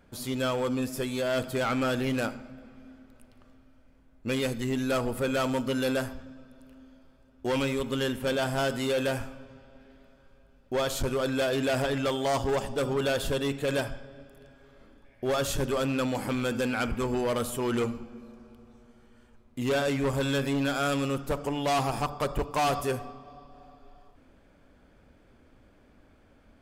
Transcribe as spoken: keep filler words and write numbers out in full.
أنفسنا ومن سيئات أعمالنا من يهده الله فلا مضل له ومن يضلل فلا هادي له وأشهد أن لا إله إلا الله وحده لا شريك له وأشهد أن محمدًا عبده ورسوله. يا أيها الذين آمنوا اتقوا الله حق تقاته